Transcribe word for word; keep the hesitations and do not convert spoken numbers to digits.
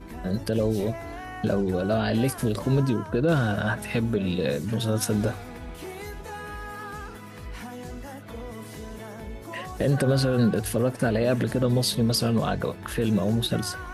انت لو لو لو عليك في الكوميدي وكده هتحب المسلسل ده. انت مثلا اتفرجت على ايه قبل كده مصري مثلا وعجبك، فيلم او مسلسل؟